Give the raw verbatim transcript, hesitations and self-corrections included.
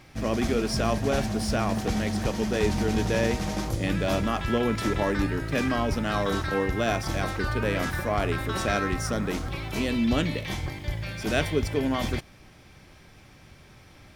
Probably go to southwest to south for the next couple days during the day, and uh, not blowing too hard either. ten miles an hour or less after today on Friday for Saturday, Sunday, and Monday. So that's what's going on for